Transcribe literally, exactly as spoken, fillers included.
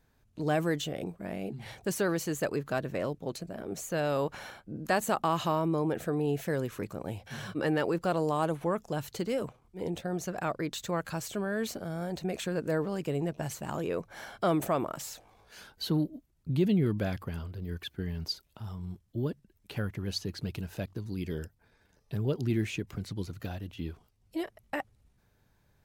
leveraging, right, mm-hmm. the services that we've got available to them. So that's an aha moment for me fairly frequently, mm-hmm. and that we've got a lot of work left to do in terms of outreach to our customers uh, and to make sure that they're really getting the best value um, from us. So given your background and your experience, um, what characteristics make an effective leader, and what leadership principles have guided you? You know, I,